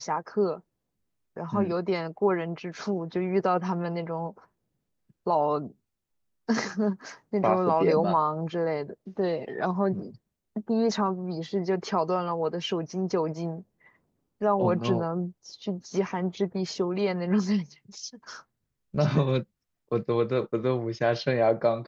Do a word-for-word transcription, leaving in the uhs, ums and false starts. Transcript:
侠客，然后有点过人之处，就遇到他们那种老那种老流氓之类的。对，然后第一场比试就挑断了我的手筋脚筋，让我只能去极寒之地修炼那种感觉。那我我的我的我的武侠生涯刚